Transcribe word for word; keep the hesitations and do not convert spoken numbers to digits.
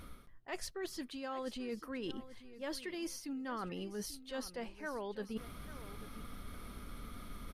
Experts of geology Experts agree. Of geology agree. Yesterday's tsunami Yesterday's was tsunami just a herald of the